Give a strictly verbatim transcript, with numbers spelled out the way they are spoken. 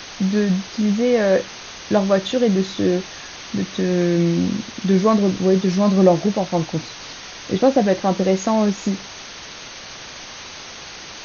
d'utiliser euh, leur voiture et de se de te de joindre ouais, de joindre leur groupe en fin de compte. Et je pense que ça peut être intéressant aussi.